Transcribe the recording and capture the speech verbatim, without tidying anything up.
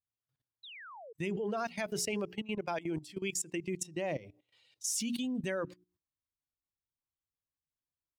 They will not have the same opinion about you in two weeks that they do today. Seeking their